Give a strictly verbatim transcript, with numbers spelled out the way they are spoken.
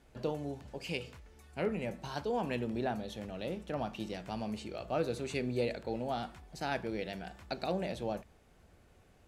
သုံးဘူး okay ငါတို့အနေနဲ့ဘာသုံးရမလဲလို့မေးလာမယ်ဆိုရင်တော့လေကျွန်တော်မှဖြေစရာဘာမှမရှိပါဘူးဘာလို့ဆို social media တွေအကုန်လုံးကအစားအပြောခဲ့တဲ့အတိုင်းမှာအကောင့်နဲ့အစိုးရ